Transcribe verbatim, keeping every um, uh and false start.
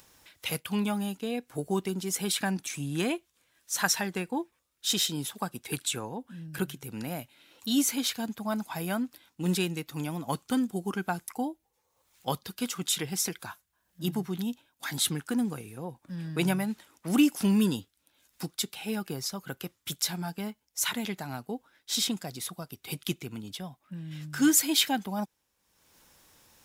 대통령에게 보고된 지 세 시간 뒤에 사살되고 시신이 소각이 됐죠. 음. 그렇기 때문에 이 세 시간 동안 과연 문재인 대통령은 어떤 보고를 받고 어떻게 조치를 했을까? 이 부분이 관심을 끄는 거예요. 음. 왜냐하면 우리 국민이 북측 해역에서 그렇게 비참하게 살해를 당하고 시신까지 소각이 됐기 때문이죠. 음. 그 세 시간 동안